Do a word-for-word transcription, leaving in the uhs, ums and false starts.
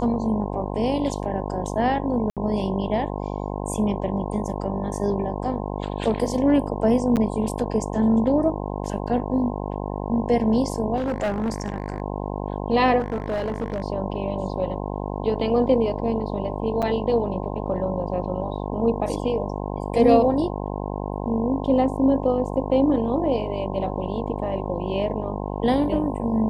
buscamos unos papeles para casarnos, luego de ahí mirar si me permiten sacar una cédula acá, porque es el único país donde yo he visto que es tan duro sacar un, un permiso o algo para no estar acá. Claro, por toda la situación que vive Venezuela. Yo tengo entendido que Venezuela es igual de bonito que Colombia, o sea, somos muy parecidos. Es que pero, es muy bonito. Qué lástima todo este tema, ¿no? De, de, de la política, del gobierno. Claro, de... yo